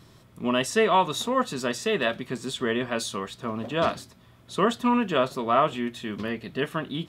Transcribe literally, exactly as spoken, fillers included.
When I say all the sources, I say that because this radio has source tone adjust. Source tone adjust allows you to make a different E